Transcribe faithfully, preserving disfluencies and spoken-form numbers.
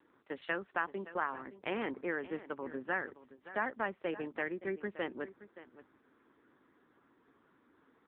to show-stopping flowers, and irresistible desserts. Start by saving thirty-three percent with